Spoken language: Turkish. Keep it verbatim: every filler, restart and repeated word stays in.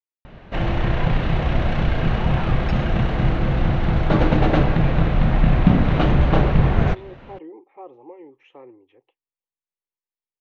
Planityarium her zaman yükselmeyecek.